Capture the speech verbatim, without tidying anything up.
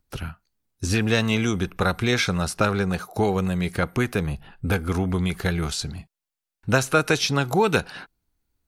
Земля не любит проплешин, оставленных коваными копытами да грубыми колесами. Достаточно года,